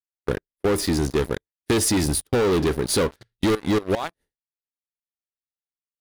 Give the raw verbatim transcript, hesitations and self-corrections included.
Fourth season's different. Fifth season's totally different. So you're you're watching